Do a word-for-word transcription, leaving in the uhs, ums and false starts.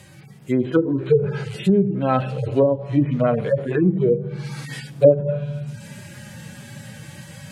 He took, took huge amount of wealth, huge amount of effort into it. But